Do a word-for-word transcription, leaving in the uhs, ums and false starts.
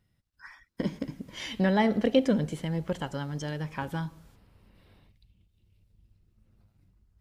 Non l'hai... Perché tu non ti sei mai portato da mangiare da casa?